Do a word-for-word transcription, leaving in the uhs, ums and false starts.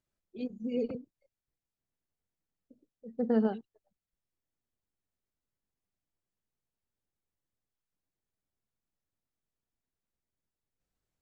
Y sí.